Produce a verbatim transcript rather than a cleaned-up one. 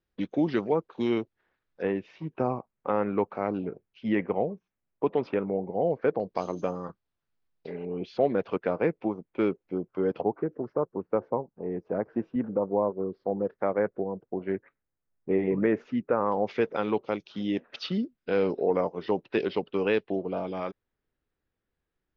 Du coup, je vois que euh, si tu as un local qui est grand, potentiellement grand, en fait, on parle d'un euh, cent mètres carrés peut, peut, peut, peut être OK pour ça, pour ça, ça. Et c'est accessible d'avoir euh, cent mètres carrés pour un projet. Et, mais si tu as en fait un local qui est petit, euh, alors j'opte- j'opterais pour la, la,